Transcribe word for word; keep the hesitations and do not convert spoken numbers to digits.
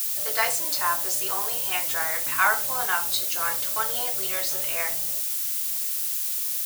The Dyson Tap is the only hand dryer powerful enough to draw in twenty-eight liters of air.